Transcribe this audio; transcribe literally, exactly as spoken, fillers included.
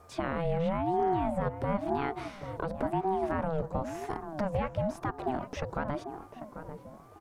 A jeżeli nie zapewnia odpowiednich warunków, to w jakim stopniu przekłada się